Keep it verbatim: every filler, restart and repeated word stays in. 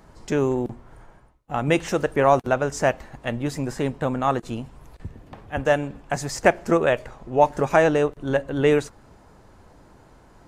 to uh, make sure that we're all level set and using the same terminology. And then as we step through it, walk through higher la la layers